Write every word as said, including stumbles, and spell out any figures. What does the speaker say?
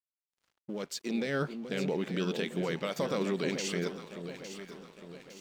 what's in there and what we can be able to take away. But I thought that was really interesting.